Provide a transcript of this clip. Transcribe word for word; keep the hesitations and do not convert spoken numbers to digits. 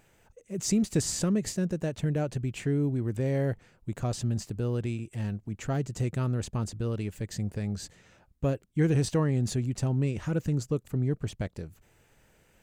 It seems to some extent that that turned out to be true. We were there, we caused some instability, and we tried to take on the responsibility of fixing things. But you're the historian, so you tell me, how do things look from your perspective?